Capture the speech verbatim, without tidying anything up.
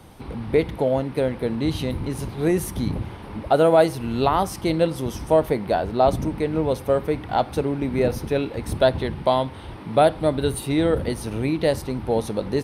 Bitcoin current condition is risky. Otherwise last candles was perfect guys, last two candle was perfect. Absolutely we are still expected pump, but my brothers here is retesting possible. This